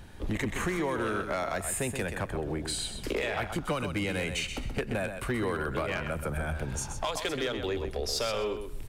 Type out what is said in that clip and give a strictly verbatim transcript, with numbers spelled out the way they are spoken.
You can pre-order, uh, I think, in a couple of weeks. Yeah. I keep going to B and H, hitting that pre-order button, yeah. Nothing happens. Oh, it's going to be unbelievable. So